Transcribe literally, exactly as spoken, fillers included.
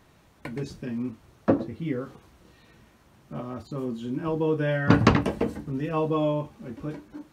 this thing to here. Uh, so there's an elbow there. From the elbow, I put